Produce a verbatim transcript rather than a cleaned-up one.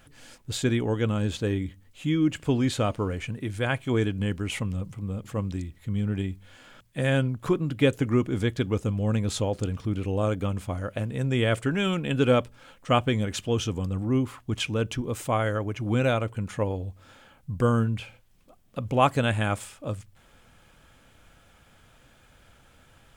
The city organized a huge police operation, evacuated neighbors from the from the from the community, and couldn't get the group evicted with a morning assault that included a lot of gunfire. And in the afternoon, ended up dropping an explosive on the roof, which led to a fire which went out of control, burned a block and a half of